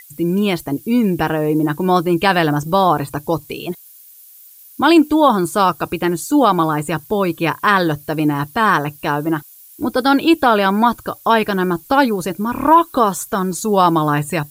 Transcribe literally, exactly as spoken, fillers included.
miesten ympäröiminä, kun me oltiin kävelemässä baarista kotiin. Mä olin tuohon saakka pitänyt suomalaisia poikia ällöttävinä ja päällekäyvinä, mutta ton Italian matka aikana mä tajusin, että mä rakastan suomalaisia